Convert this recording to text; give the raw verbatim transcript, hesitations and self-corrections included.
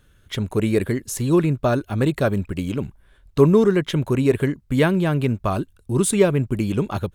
லட்சம் கொரியர்கள் சியோலின்பால் அமெரிக்காவின் பிடியிலும், தொண்ணூறு லட்சம் கொரியர்கள் பியாங்யாங்கின் பால் உருசுயாவின் பிடியிலும் அகப்பட்டனர்.